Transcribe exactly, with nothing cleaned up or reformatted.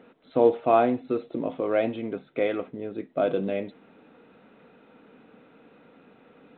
solfaing system of arranging the scale of music by the names